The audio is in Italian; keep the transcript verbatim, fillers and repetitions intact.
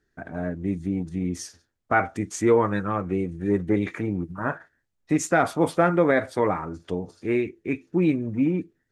eh, di, di- di spartizione, no, di- de- del clima si sta spostando verso l'alto e, e quindi